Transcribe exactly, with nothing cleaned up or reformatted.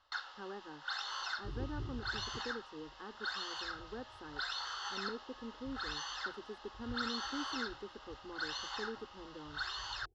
However, I've read up on the profitability of advertising on websites and made the conclusion that it is becoming an increasingly difficult model to fully depend on.